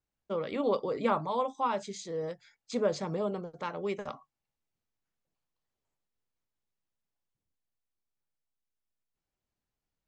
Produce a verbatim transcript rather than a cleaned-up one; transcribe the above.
了，因为我我养猫的话，其实基本上没有那么大的味道。